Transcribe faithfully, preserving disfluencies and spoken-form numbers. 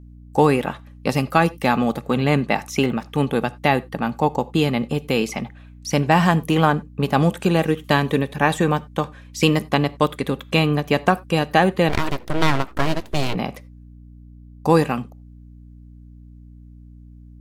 Koira ja sen kaikkea muuta kuin lempeät silmät tuntuivat täyttävän koko pienen eteisen, sen vähän tilan, mitä mutkille ryttääntynyt räsymatto, sinne tänne potkitut kengät ja takkeja täyteen laadettu naulakka eivät vieneet. Koiran